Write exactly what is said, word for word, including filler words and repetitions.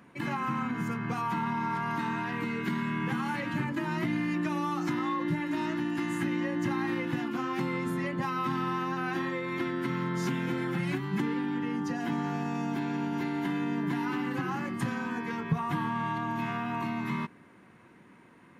ตามสบายได้แค่ไหนก็เอาแค่นั้นเสียใจแต่ไม่เสียดายชีวิตนี้ได้เจอได้รักเธอก็พอ